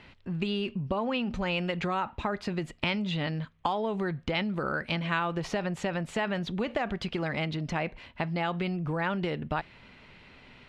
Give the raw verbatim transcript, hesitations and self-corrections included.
the Boeing plane that dropped parts of its engine all over Denver, and how the seven seventy-sevens with that particular engine type have now been grounded by